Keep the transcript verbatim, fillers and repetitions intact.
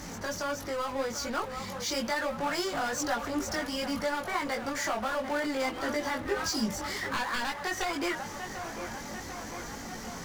Sauce দেওয়া হয়েছিল সেটার উপরেই স্টাফিংসটা দিয়ে দিতে হবে অ্যান্ড একদম সবার উপরের লেয়ারটাতে থাকবে চিজ। আর আরেকটা সাইডের